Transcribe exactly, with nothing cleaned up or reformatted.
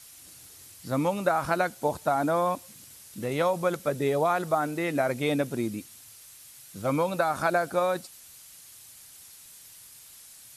زمونږ دا خلک پښتانه د یو بل په دیوال باندې لرګې نه پرېږدي. زمونږ دا خلک